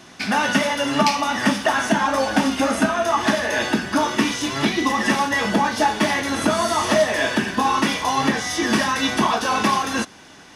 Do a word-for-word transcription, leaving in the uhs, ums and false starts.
낮에는 너만큼 따사로운 그런 선어해 커피 식기도 전에 원샷 때리는 선어해 밤이 오면 심장이 터져버리는